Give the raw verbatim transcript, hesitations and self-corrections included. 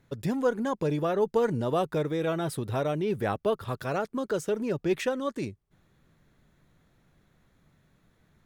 મધ્યમ વર્ગના પરિવારો પર નવા કરવેરાના સુધારાની વ્યાપક હકારાત્મક અસરની અપેક્ષા નહોતી.